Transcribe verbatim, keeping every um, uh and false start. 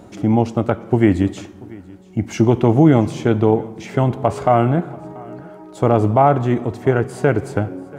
jeśli można tak powiedzieć, i przygotowując się do świąt paschalnych, coraz bardziej otwierać serce